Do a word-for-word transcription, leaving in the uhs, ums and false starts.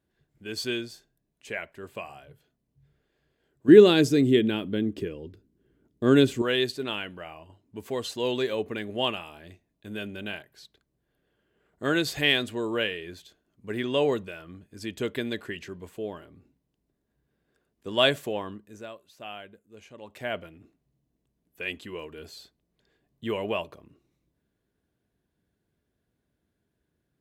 This is Chapter five. Realizing he had not been killed, Ernest raised an eyebrow before slowly opening one eye and then the next. Ernest's hands were raised, but he lowered them as he took in the creature before him. The life form is outside the shuttle cabin. Thank you, Otis. You are welcome.